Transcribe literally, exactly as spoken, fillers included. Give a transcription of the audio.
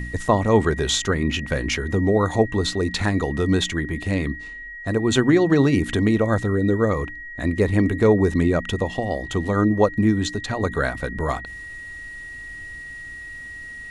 The thought over this strange adventure, the more hopelessly tangled the mystery became, and it was a real relief to meet Arthur in the road and get him to go with me up to the hall to learn what news the telegraph had brought.